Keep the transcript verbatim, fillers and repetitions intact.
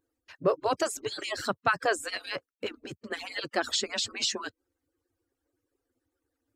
בוא, בוא תסביר לי איך הפאק הזה מתנהל כך שיש מישהו